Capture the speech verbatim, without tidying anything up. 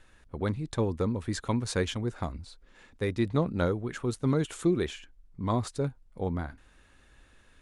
But when he told them of his conversation with Hans, they did not know which was the most foolish, master or man.